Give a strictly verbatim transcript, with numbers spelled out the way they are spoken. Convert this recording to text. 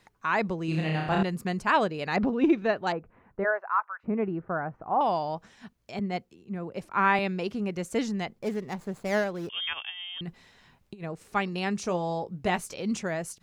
I believe in an abundance mentality, and I believe that like there is opportunity for us all, and that, you know, if I am making a decision that isn't necessarily in, you know, financial best interest,